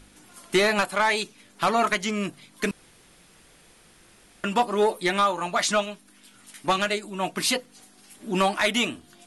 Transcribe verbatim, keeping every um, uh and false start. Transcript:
Tia ngatrai halor kajing ken bok ru yang ngau rang basnong bangadai unong perset unong aiding